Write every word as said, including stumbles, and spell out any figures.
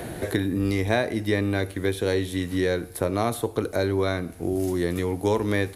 النهائي ديالنا كيفاش غيجي ديال تناسق الالوان ويعني والغورميت